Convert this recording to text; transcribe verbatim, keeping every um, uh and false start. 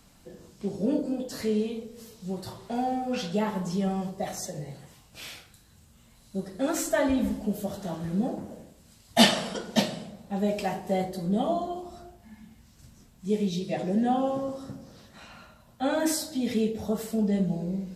pour rencontrer votre ange gardien personnel. Donc installez-vous confortablement avec la tête au nord, dirigez vers le nord, inspirez profondément